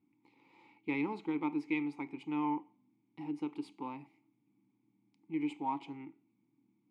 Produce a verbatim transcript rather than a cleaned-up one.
Yeah, you know what's great about this game is like there's no heads-up display. You're just watching